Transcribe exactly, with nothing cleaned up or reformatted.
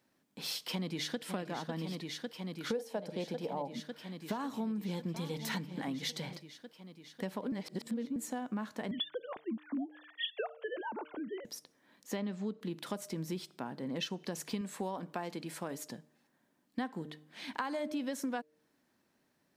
Ich kenne die Schrittfolge aber nicht. Chris verdrehte die Augen. Warum werden Dilettanten eingestellt? Der verunsicherte Besitzer machte ein Seine Wut blieb trotzdem sichtbar, denn er schob das Kinn vor und ballte die Fäuste. Na gut, alle, die wissen, was